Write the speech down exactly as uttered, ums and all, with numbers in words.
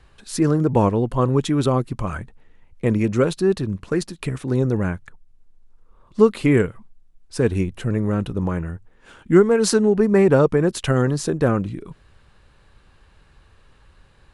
sealing the bottle upon which he was occupied, and he addressed it and placed it carefully in the rack. "Look here," said he, turning round to the miner. "Your medicine will be made up in its turn and sent down to you.